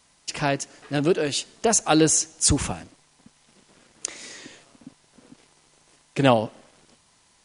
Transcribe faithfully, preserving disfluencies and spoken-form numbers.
dann wird euch das alles zufallen. Genau.